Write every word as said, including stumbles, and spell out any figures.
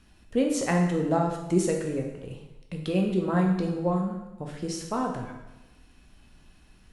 Prince Andrew laughed disagreeably, again reminding one of his father.